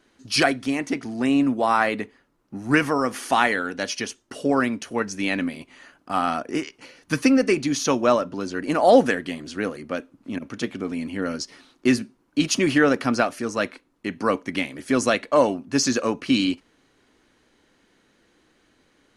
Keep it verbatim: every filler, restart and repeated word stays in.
gigantic lane-wide river of fire that's just pouring towards the enemy. Uh, it, the thing that they do so well at Blizzard, in all of their games really, but you know particularly in Heroes, is each new hero that comes out feels like it broke the game. It feels like, oh, this is O P.